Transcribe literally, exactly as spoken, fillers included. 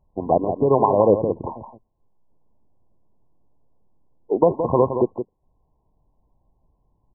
وبعد ما اكلهم على ورقه الامتحان وبس خلاص كده.